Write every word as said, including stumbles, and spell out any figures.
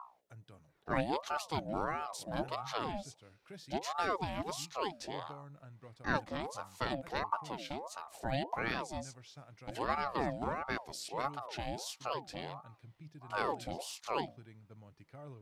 and Donald. Are you interested more in smoking cheese? Did you know they have a street here? Arcades and food competitions and free prizes. If you want to know more about the Smoking Cheese Street here, go to Street.